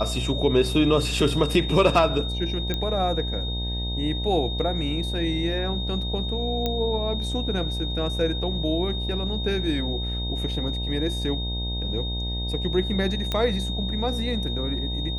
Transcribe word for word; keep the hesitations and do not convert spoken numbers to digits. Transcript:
assistiu o começo e não assistiu a última temporada. Assistiu a última temporada, cara. E, pô, pra mim isso aí é um tanto quanto absurdo, né? Você tem uma série tão boa que ela não teve o, o fechamento que mereceu, entendeu? Só que o Breaking Bad, ele faz isso com primazia, entendeu? Ele, ele